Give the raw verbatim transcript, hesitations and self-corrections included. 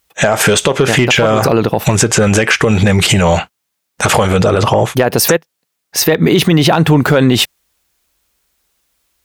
Ja, fürs Doppelfeature ja, da freuen wir uns alle drauf. Und sitze dann sechs Stunden im Kino. Da freuen wir uns alle drauf. Ja, das wird das werd ich mir nicht antun können. Ich